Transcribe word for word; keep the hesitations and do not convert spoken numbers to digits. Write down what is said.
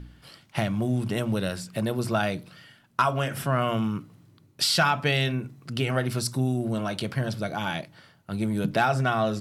had moved in with us. And it was like, I went from shopping, getting ready for school when like your parents was like, all right, I'm giving you a thousand dollars,